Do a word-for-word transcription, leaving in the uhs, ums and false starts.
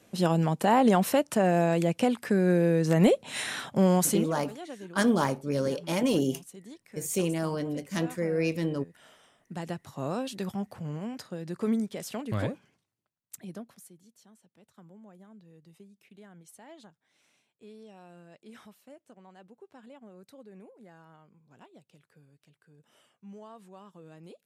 environnementale. Et en fait, euh, il y a quelques années, on s'est like, unlike really any casino in the country or even the bah, d'approche, de rencontres, de communication du ouais. coup. Et donc on s'est dit tiens, ça peut être un bon moyen de, de véhiculer un message. Et, euh, et en fait, on en a beaucoup parlé autour de nous il y a voilà, il y a quelques quelques mois voire euh, années.